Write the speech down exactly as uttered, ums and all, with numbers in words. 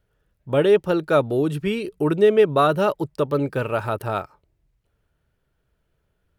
बड़े फल का बोझ भी, उड़ने में बाधा उत्तपन कर रहा था